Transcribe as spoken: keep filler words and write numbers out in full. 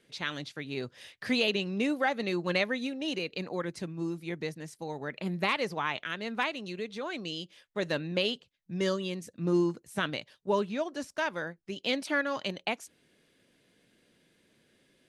challenge for you, creating new revenue whenever you need it in order to move your business forward. And that is why I'm inviting you to join me for the Make Millions Move Summit. Well, you'll discover the internal and external